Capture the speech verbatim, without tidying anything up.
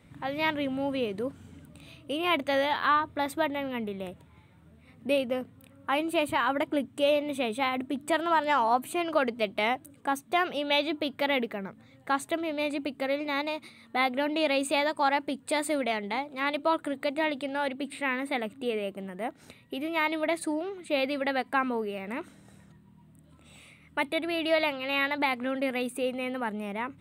അത് ഞാൻ റിമൂവ് ചെയ്തു. ഇനി അടുത്തത് ആ പ്ലസ് ബട്ടൺ കണ്ടില്ലേ, ദേ ഇത്. അതിന് ശേഷം അവിടെ ക്ലിക്ക് ചെയ്തതിന് ശേഷം അവിടെ പിക്ചർ എന്ന് പറഞ്ഞ ഓപ്ഷൻ കൊടുത്തിട്ട് കസ്റ്റം ഇമേജ് പിക്കർ എടുക്കണം. കസ്റ്റം ഇമേജ് പിക്കറിൽ ഞാൻ ബാക്ക്ഗ്രൗണ്ട് ഇറേസ് ചെയ്ത കുറേ പിക്ചേഴ്സ് ഇവിടെ ഉണ്ട്. ഞാനിപ്പോൾ ക്രിക്കറ്റ് കളിക്കുന്ന ഒരു പിക്ചറാണ് സെലക്ട് ചെയ്തേക്കുന്നത്. ഇത് ഞാനിവിടെ സൂം ചെയ്ത് ഇവിടെ വെക്കാൻ പോവുകയാണ്. മറ്റൊരു വീഡിയോയിൽ എങ്ങനെയാണ് ബാക്ക്ഗ്രൗണ്ട് ഇറേസ് ചെയ്യുന്നതെന്ന് പറഞ്ഞുതരാം.